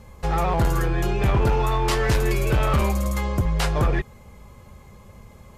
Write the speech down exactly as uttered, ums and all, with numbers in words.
I don't really know.